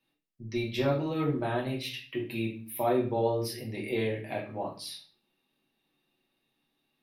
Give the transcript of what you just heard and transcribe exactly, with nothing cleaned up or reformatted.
The juggler managed to keep five balls in the air at once.